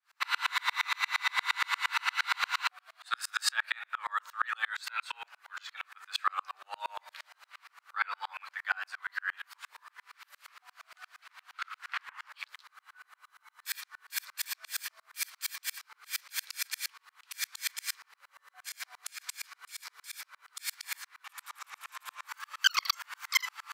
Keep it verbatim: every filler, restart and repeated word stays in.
So this is the second of our three-layer stencil. We're just going to put this right on the wall, right along with the guides that we created before.